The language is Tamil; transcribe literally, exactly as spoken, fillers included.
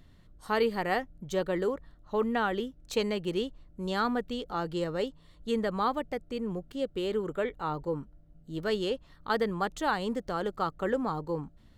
ஹரிஹர, ஜகளூர், ஹொன்னாளி, சென்னகிரி, நியாமதி ஆகியவை இந்த மாவட்டத்தின் முக்கிய பேரூர்கள் ஆகும், இவையே அதன் மற்ற ஐந்து தாலுகாக்களும் ஆகும்.